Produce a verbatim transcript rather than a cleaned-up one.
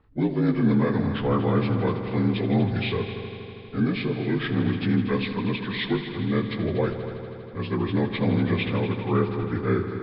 We'll land in the meadow and try rising by the plains alone, he said. In this evolution, it was deemed best for Mister Swift and Ned to alight, as there was no telling just how the craft would behave.